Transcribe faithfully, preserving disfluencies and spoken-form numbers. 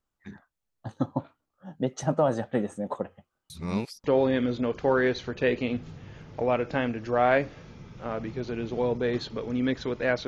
めっちゃ後味悪いですね、これ。Petroleum is notorious for taking a lot of time to dry uh, because it is oil-based, but when you mix it with acid